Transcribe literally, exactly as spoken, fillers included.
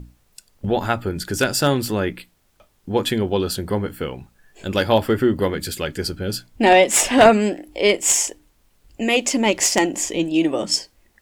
what happens? Because that sounds like watching a Wallace and Gromit film, and like halfway through, Gromit just like disappears. No, it's um, it's made to make sense in universe.